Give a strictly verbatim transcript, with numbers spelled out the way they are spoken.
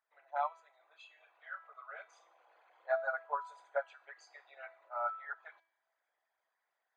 housing in this unit here for the rinse. And then, of course, this has got your big skid unit uh, here.